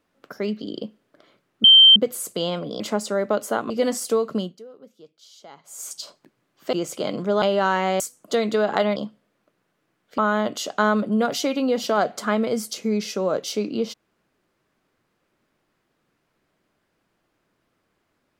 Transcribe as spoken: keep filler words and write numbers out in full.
creepy. A bit spammy. Trust robots that much. You're gonna stalk me, do it with your chest. Fake your skin. Rely A I. Don't do it. I don't much. Um, not shooting your shot. Timer is too short. Shoot your shot.